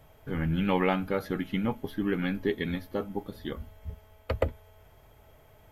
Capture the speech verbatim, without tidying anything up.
Femenino blanca se originó posiblemente en esta advocación.